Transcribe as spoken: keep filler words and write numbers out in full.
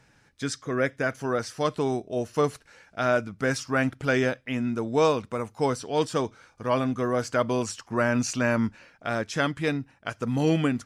Just correct that for us, fourth or, or fifth, uh, the best ranked player in the world. But of course, also Roland Garros doubles Grand Slam uh, champion at the moment,